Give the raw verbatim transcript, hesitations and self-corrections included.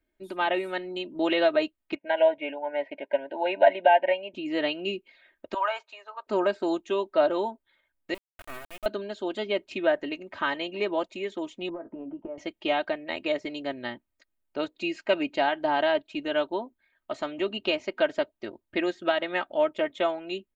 तुम्हारा भी मन नहीं बोलेगा भाई कितना लॉस झेलूंगा मैं इसके चक्कर में, तो वही वाली बात रहेंगी, चीजें रहेंगी। थोड़ा इस चीजों को थोड़ा सोचो करो। खाने का तुमने सोचा ये अच्छी बात है, लेकिन खाने के लिए बहुत चीजें सोचनी पड़ती हैं कि कैसे क्या करना है कैसे नहीं करना है। तो उस चीज का विचारधारा अच्छी तरह को और समझो कि कैसे कर सकते हो, फिर उस बारे में और चर्चा होंगी।